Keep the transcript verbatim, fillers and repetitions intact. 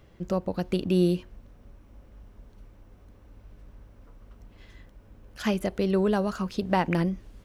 ตัวปกติดีใครจะไปรู้แล้วว่าเขาคิดแบบนั้น